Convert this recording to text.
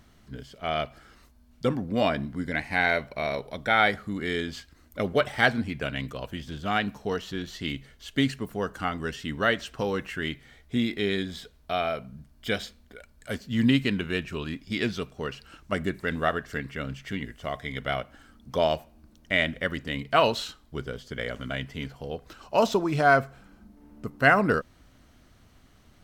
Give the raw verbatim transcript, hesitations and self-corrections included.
Uh, number one, we're going to have uh, a guy who is, uh, what hasn't he done in golf? He's designed courses. He speaks before Congress. He writes poetry. He is uh, just a unique individual. He, he is, of course, my good friend Robert Trent Jones Junior talking about golf and everything else with us today on the nineteenth hole. Also, we have the founder